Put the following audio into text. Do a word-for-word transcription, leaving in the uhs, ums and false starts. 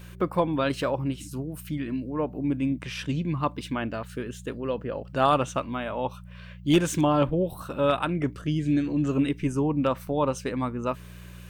bekommen, weil ich ja auch nicht so viel im Urlaub unbedingt geschrieben habe. Ich meine, dafür ist der Urlaub ja auch da. Das hat man ja auch jedes Mal hoch äh, angepriesen in unseren Episoden davor, dass wir immer gesagt